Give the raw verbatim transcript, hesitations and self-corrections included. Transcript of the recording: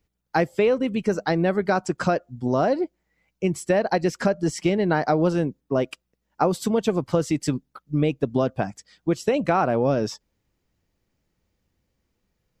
I failed it because I never got to cut blood. Instead, I just cut the skin, and I, I wasn't like I was too much of a pussy to make the blood pact, which thank God I was.